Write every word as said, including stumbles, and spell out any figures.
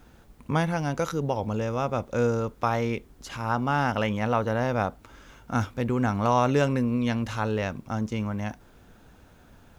ไม่ถ้างั้นก็คือบอกมาเลยว่าแบบเออไปช้ามากอะไรเงี้ยเราจะได้แบบอ่ะไปดูหนังรอเรื่องนึงยังทันเลยเอาจริงวันเนี้ย